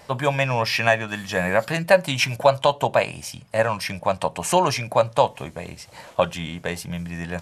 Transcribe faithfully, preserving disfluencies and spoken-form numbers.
più o meno uno scenario del genere, rappresentanti di cinquantotto paesi, erano cinquantotto, solo cinquantotto i paesi, oggi i paesi membri della